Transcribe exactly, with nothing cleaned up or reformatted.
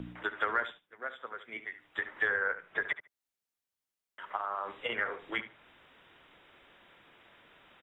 the, the rest the rest of us need to, to, to, to um, you know, we